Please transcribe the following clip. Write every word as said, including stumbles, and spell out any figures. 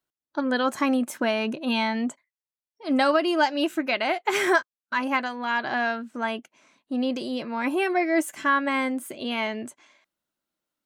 a little tiny twig, and nobody let me forget it. I had a lot of, like, you need to eat more hamburgers comments, and